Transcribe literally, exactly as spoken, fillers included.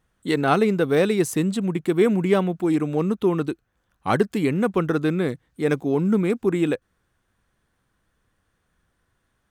என்னால இந்த வேலைய செஞ்சு முடிக்கவே முடியாம போயிருமோன்னு தோணுது, அடுத்து என்ன பண்றதுன்னு எனக்கு ஒன்னுமே புரியல.